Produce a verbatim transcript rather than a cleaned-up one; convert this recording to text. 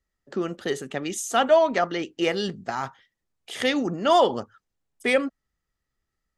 kundpriset kan vissa dagar bli elva kronor.